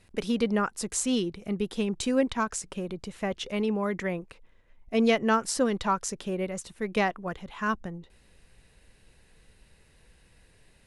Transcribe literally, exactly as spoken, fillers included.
But he did not succeed and became too intoxicated to fetch any more drink, and yet not so intoxicated as to forget what had happened.